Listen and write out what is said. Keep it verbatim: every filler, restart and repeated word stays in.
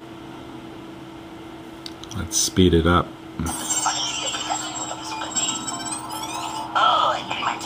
Let's speed it up.